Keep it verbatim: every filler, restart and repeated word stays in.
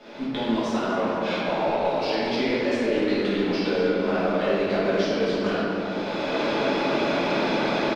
tonna számra a segítséget. Ezt egyébként ugye most már elég inkább elismeri az ukrán